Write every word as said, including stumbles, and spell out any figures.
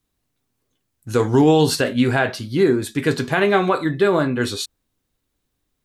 the rules that you had to use, because depending on what you're doing, there's a